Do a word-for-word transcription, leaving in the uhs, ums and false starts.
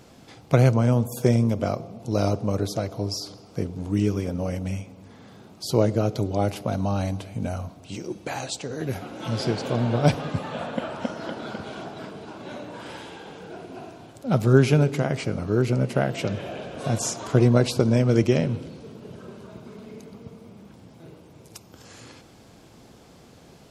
But I have my own thing about loud motorcycles. They really annoy me. So I got to watch my mind, you know, you bastard, as he was going by. Aversion, attraction, aversion, attraction. That's pretty much the name of the game.